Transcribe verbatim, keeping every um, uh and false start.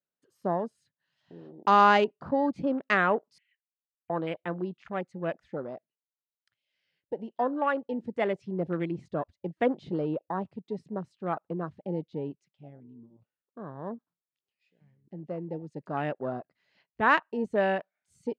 soz. Mm. I called him out on it and we tried to work through it. But the online infidelity never really stopped. Eventually, I could just muster up enough energy to care anymore. Aww. And then there was a guy at work. That is a